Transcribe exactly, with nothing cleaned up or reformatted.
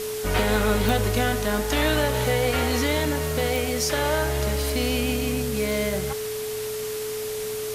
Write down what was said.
Down, heard the countdown through the haze in the face of defeat, yeah.